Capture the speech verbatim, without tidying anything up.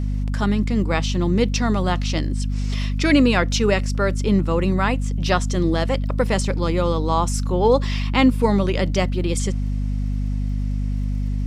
coming congressional midterm elections. Joining me are two experts in voting rights, Justin Levitt, a professor at Loyola Law School and formerly a deputy assistant